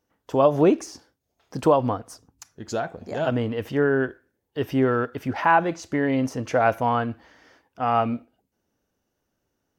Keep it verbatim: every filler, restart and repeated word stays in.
twelve weeks to twelve months. Exactly. Yeah. I mean, if you're if you're if you have experience in triathlon, um,